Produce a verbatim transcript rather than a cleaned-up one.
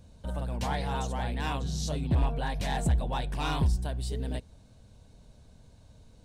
The fucking right house right now, just to show you that my black ass like a white clown. This type of shit that make